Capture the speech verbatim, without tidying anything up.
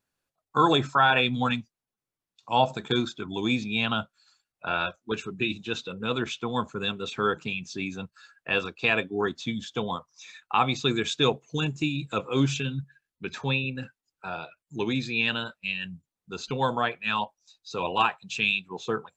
early Friday morning off the coast of Louisiana, uh, which would be just another storm for them this hurricane season as a category two storm. Obviously, there's still plenty of ocean between uh, Louisiana and the storm right now, so a lot can change. We'll certainly